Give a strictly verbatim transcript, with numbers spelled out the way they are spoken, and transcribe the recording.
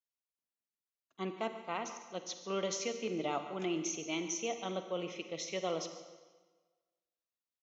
En cap cas, l'exploració tindrà una incidència en la qualificació de les proves.